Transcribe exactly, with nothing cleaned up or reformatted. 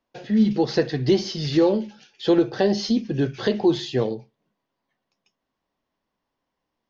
J'appuie pour cette décision sur le principe de précaution.